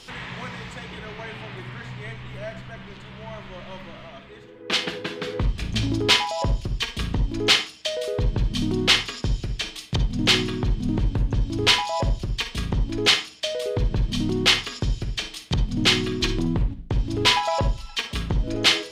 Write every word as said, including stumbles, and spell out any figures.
One they take it away from the Christianity aspect into more of a, of a uh, history.